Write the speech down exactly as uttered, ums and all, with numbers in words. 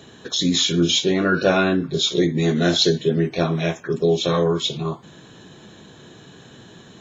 Eastern Standard Time. Just leave me a message anytime after those hours and I'll